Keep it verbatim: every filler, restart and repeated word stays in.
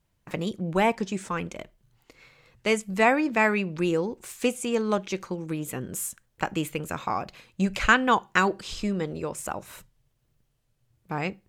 Stephanie, where could you find it? There's very, very real physiological reasons that these things are hard. You cannot out-human yourself, right?